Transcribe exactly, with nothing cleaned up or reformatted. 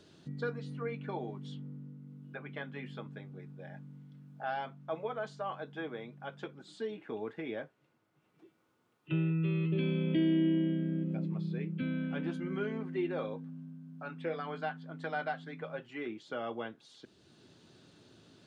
So there's three chords that we can do something with there. Um, and what I started doing, I took the C chord here, that's my C, and just moved it up until I was act until I'd actually got a G. So I went C,